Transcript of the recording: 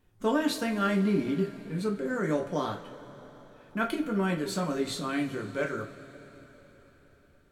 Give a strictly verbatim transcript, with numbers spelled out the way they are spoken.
The last thing I need is a burial plot. Now keep in mind that some of these signs are better